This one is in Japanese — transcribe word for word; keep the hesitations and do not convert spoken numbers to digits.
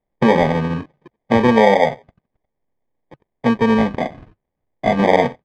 そうだね。まあでも、本当になんか、あの、